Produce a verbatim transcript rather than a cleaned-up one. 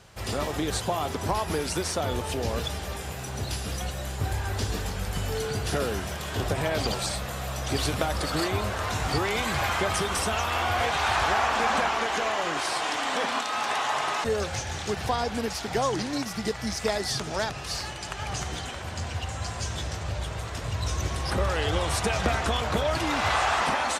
That would be a spot. The problem is this side of the floor. Curry with the handles. Gives it back to Green. Green gets inside. Rounded down it goes. Here with five minutes to go, he needs to get these guys some reps. Curry, a little step back on Gordon.